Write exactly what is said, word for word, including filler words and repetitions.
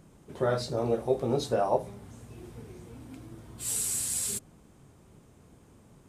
Press. Now I'm going to open this valve.